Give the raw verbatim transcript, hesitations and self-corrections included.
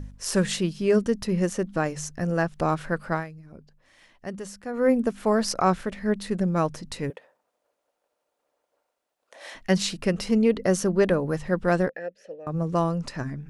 So she yielded to his advice and left off her crying out, and discovering the force offered her to the multitude. And she continued as a widow with her brother Absalom a long time.